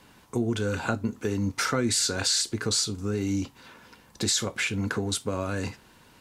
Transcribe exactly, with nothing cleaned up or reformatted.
order hadn't been processed because of the disruption caused by